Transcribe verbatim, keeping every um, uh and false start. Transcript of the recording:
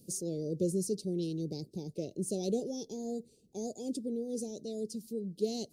lawyer or business attorney in your back pocket. And so I don't want our, our entrepreneurs out there to forget